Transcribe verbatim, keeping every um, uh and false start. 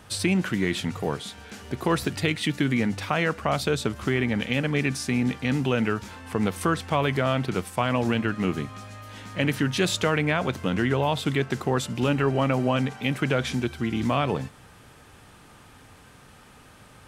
Scene Creation course, the course that takes you through the entire process of creating an animated scene in Blender from the first polygon to the final rendered movie. And if you're just starting out with Blender, you'll also get the course Blender one oh one Introduction to three D Modeling.